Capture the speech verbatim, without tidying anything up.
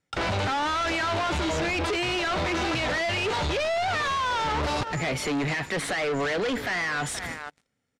Oh, y'all want some sweet tea? Y'all fixing to get ready? Yeah! Okay, so you have to say really fast